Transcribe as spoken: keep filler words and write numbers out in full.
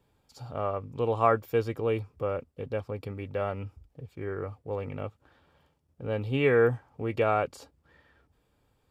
It's a little hard physically, but it definitely can be done if you're willing enough. And then here we got